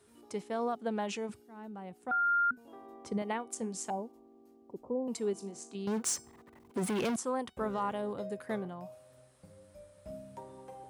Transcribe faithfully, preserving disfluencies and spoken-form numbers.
to fill up the measure of crime by affront, to denounce himself, to cling to his misdeeds, is the insolent bravado of the criminal.